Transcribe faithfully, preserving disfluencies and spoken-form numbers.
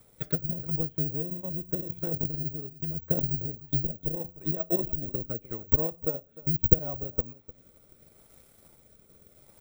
как можно больше видео. Я не могу сказать, что я буду видео снимать каждый день. Я просто, я очень этого хочу. Просто мечтаю об этом.